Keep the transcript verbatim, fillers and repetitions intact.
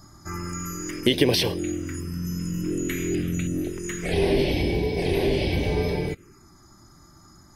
行きましょう。